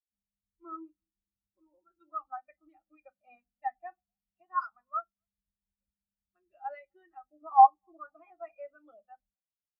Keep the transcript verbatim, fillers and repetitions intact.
มึงกูรู้มันคือความรักแต่กูอยากคุยกับเองอยากแค่แค่ถามมันว่ามันเกิดอะไรขึ้นอ่ะกูพร้อมกูพร้อมจะให้อภัยเองเสมอแต่